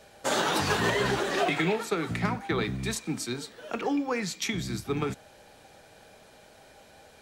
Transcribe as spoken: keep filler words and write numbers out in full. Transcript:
He can also calculate distances and always chooses the most